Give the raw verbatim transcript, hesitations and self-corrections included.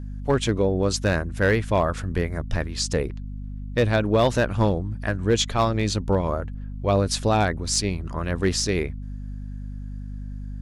Portugal was then very far from being a petty state. It had wealth at home and rich colonies abroad, while its flag was seen on every sea.